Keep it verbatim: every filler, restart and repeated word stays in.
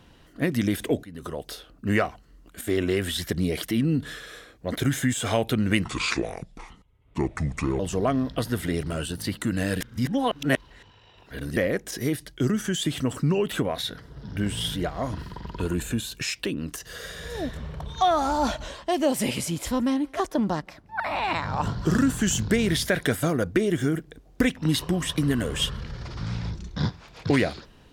He, die leeft ook in de grot. Nu ja, veel leven zit er niet echt in, want Rufus houdt een winterslaap. Dat doet hij al zolang als de vleermuizen het zich kunnen herinneren. Nee. In de tijd heeft Rufus zich nog nooit gewassen. Dus ja, Rufus stinkt. Oh, dat zeggen ze iets van mijn kattenbak. Rufus' berensterke vuile berengeur prikt Miss Poes in de neus. O ja,